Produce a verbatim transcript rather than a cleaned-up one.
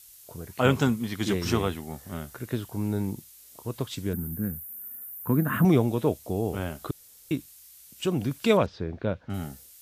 아 연탄 이제 그저 예, 부셔가지고 예. 그렇게 해서 굽는 호떡집이었는데 거기는 아무 연고도 없고 예. 그 좀 늦게 왔어요. 그러니까 음.